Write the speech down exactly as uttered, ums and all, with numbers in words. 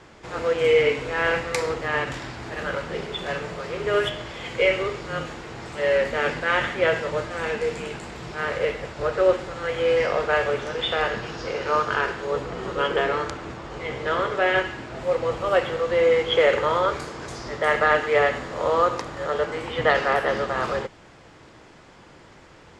ahogy Milano در مناطق کشور مکانی داشت. امروز هم در برخی از نقاط اردبیل و ارتفاعات استان‌های آذربایجان شرقی، تهران، البرز، مازندران، زندان و هرمزها و جنوب کرمان در بعضی از نقاط، حالا به ویژه در بعد از اوایل